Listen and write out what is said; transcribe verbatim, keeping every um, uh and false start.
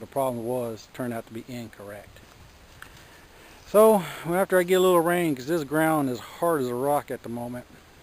The problem was turned out to be incorrect. So after I get a little rain, because this ground is hard as a rock at the moment,